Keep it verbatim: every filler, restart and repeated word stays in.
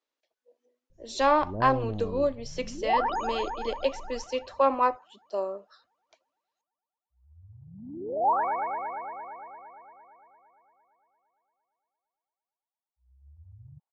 Jean Amoudru lui succède, mais il est expulsé trois mois plus tard.